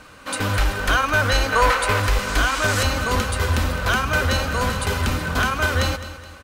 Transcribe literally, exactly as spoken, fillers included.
I'm a rainbow too. I'm a rainbow too. I'm a rainbow too. I'm a rainbow.